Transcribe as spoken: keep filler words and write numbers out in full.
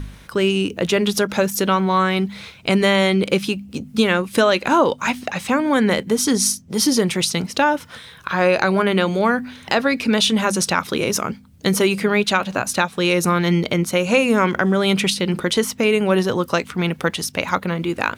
Agendas are posted online. And then if you, you know, feel like, oh, I, I found one that this is this is interesting stuff, I, I want to know more, every commission has a staff liaison. And so you can reach out to that staff liaison and, and say, hey, I'm, I'm really interested in participating. What does it look like for me to participate? How can I do that?